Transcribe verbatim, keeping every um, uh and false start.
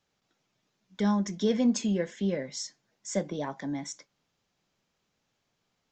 "Don't give in to your fears," said the alchemist.